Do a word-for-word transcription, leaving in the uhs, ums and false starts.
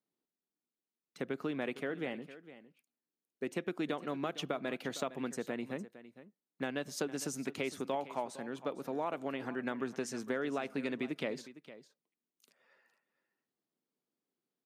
typically Medicare Advantage. They typically don't know much about Medicare supplements, if anything. Now, so this isn't the case with all call centers, but with a lot of one eight hundred numbers, this is very likely going to be the case.